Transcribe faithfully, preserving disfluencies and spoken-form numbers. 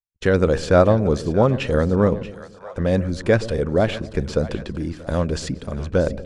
The chair that I sat on was the one chair in the room. The man whose guest I had rashly consented to be found a seat on his bed.